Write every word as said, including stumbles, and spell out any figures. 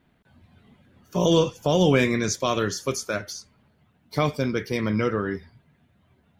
Follow, following in his father's footsteps, Cauthen became a notary.